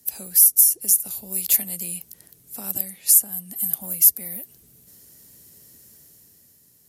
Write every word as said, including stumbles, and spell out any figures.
hosts is the Holy Trinity, Father, Son, and Holy Spirit.